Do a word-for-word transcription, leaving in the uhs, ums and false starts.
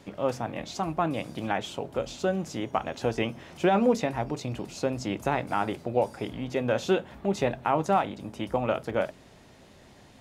二零二三年上半年迎来首个升级版的车型，虽然目前还不清楚升级在哪里，不过可以预见的是，目前 Alza 已经提供了这个